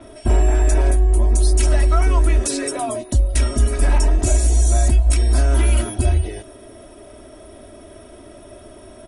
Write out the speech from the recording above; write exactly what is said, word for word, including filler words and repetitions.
That girl people shit though.